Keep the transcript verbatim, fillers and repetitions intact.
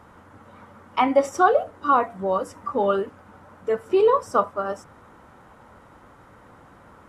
And the solid part was called the philosophers.